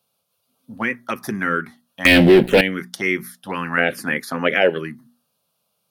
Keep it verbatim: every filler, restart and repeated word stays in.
went up to Nerd, and we were playing with cave-dwelling rat snakes. So I'm like, I really